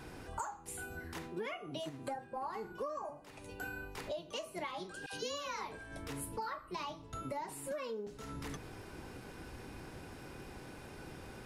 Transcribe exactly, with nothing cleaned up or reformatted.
Oops! Where did the ball go? It is right here. Spotlight the swing.